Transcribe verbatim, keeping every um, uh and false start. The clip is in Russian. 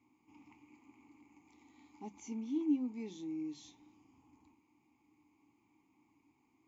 от семьи не убежишь.